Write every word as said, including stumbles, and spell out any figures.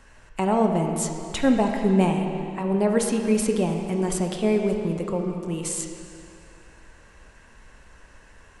At all events, turn back who may, I will never see Greece again unless I carry with me the Golden Fleece.